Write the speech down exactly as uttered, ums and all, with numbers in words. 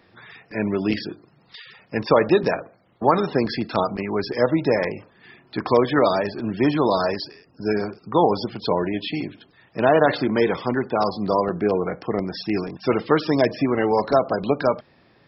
and release it. And so I did that. One of the things he taught me was every day to close your eyes and visualize the goal as if it's already achieved. And I had actually made a one hundred thousand dollars bill that I put on the ceiling. So the first thing I'd see when I woke up, I'd look up